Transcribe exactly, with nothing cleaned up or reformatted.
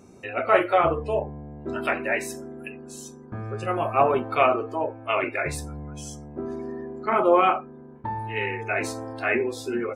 赤いカードと赤いダイスがあります。こちらも青いカードと青いダイスがあります。カードは、えー、ダイスに対応するよ